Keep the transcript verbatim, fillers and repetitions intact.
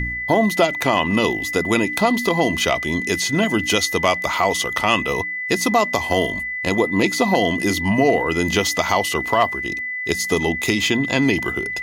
Homes dot com knows that when it comes to home shopping, it's never just about the house or condo. It's about the home. And what makes a home is more than just the house or property. It's the location and neighborhood.